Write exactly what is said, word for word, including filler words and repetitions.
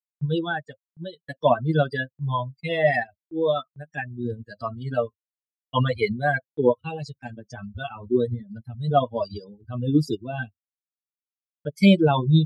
ไม่ว่าจะไม่แต่ก่อนที่เราจะมองแค่พวกนักการเมืองแต่ตอนนี้เราเอามาเห็นว่าตัวข้าราชการประจำก็เอาด้วยเนี่ยมันทำให้เราห่อเหี่ยวทำให้รู้สึกว่าประเทศเรานี่